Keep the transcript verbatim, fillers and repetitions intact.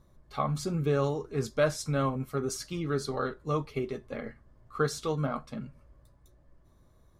Thompsonville is best known for the ski resort located there, Crystal Mountain.